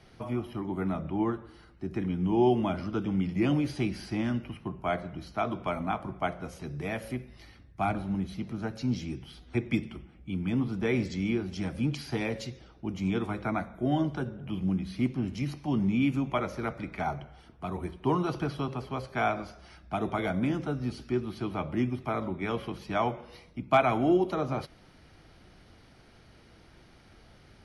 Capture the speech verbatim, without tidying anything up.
O senhor governador determinou uma ajuda de um milhão e seiscentos por parte do Estado do Paraná, por parte da SEDEF, para os municípios atingidos. Repito, em menos de dez dias, dia vinte e sete, o dinheiro vai estar na conta dos municípios disponível para ser aplicado para o retorno das pessoas para suas casas, para o pagamento das despesas dos seus abrigos, para aluguel social e para outras ações.